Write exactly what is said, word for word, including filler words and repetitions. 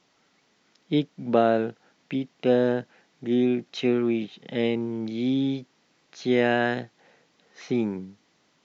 Iqbal Peter Gilchrist and Yee Chia Hsing